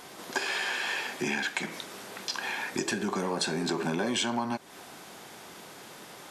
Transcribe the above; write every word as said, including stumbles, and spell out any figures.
Իհարկե, եթե դուք կարողացար ինձ օգնել այն ժամանակ,